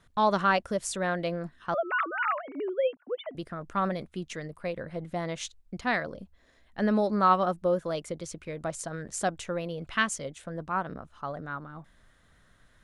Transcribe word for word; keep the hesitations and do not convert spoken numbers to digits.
All the high cliffs surrounding Halibut Lake, which had become a prominent feature in the crater, had vanished entirely, and the molten lava of both lakes had disappeared by some subterranean passage from the bottom of Halemaumau.